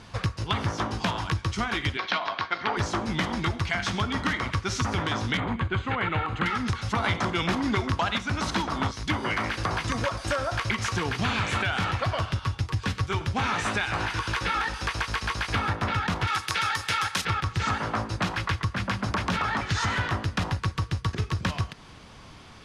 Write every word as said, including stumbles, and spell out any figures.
Life's so hard, trying to get a job. Employees so mean, no cash, money green. The system is mean, destroying all dreams. Flying to the moon, nobody's in the schools. Do it. Do what, sir? It's the wild style. Come on. The wild style.